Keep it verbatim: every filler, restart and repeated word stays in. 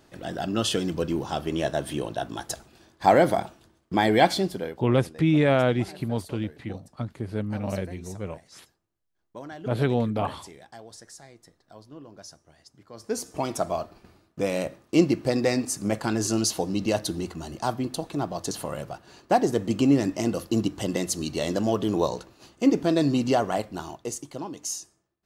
I'm not sure anybody will have any other view on that matter. However, my reaction to the con la spia rischi molto di più, anche se è meno etico, però. La seconda. I was excited. I was no longer surprised because this point about the independent mechanisms for media to make money, I've been talking about it forever. That is the beginning and end of independent media in the modern world. Independent media right now is economics.